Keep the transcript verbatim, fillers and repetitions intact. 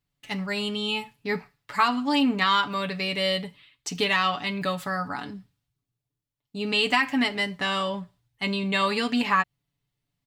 and rainy, you're probably not motivated to get out and go for a run. You made that commitment though, and you know you'll be happy.